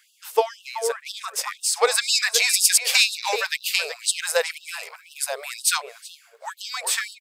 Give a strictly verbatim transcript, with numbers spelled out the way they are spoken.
authorities and politics. What does it mean that Jesus is king over the kings? What does that even mean? What does that mean? So we're going to